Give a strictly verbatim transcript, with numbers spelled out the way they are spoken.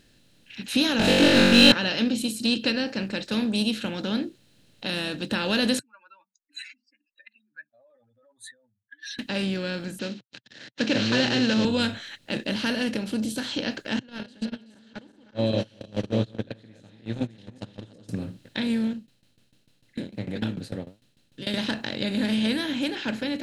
في على فكرة كان في على ام بي سي ثلاثة كده كان كرتون بيجي في رمضان، آه، بتاع ولد اسمه رمضان تقريبا. اه، رمضان ابو صيام. ايوه بالظبط. فاكر كان الحلقة بيقعد اللي هو يصوم. الحلقة اللي كان المفروض يصحي أك- اهله علشان يتسحروا وراح اه، يصحي. مرات في الاخر يصحيهم وما تصحروش اصلا. ايوه. كان جميل بصراحه. يعني ح... يعني هنا هنا حرفيا